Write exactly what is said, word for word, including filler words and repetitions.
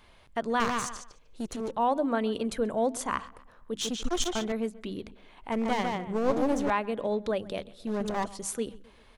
At last, he threw all the money into an old sack, which he pushed under his bed, and then, rolled in his ragged old blanket, he went off to sleep.